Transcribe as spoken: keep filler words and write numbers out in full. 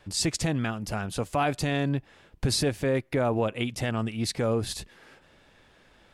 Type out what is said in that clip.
six ten Mountain Time. So five ten Pacific, uh, what, eight ten on the East Coast.